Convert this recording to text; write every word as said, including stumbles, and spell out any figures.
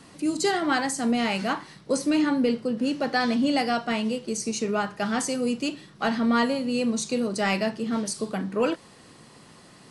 future हमारा समय आएगा उसमें हम बिल्कुल भी पता नहीं लगा पाएंगे कि इसकी शुरुआत कहाँ से हुई थी और हमारे लिए मुश्किल हो जाएगा कि हम इसको कंट्रोल